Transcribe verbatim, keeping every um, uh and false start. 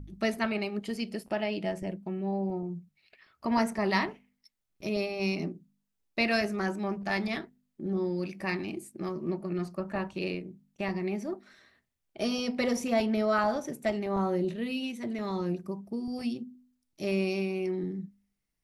Pues también hay muchos sitios para ir a hacer como, como a escalar, eh, pero es más montaña, no volcanes, no, no conozco acá que, que hagan eso. Eh, pero sí hay nevados, está el nevado del Ruiz, el nevado del Cocuy. em,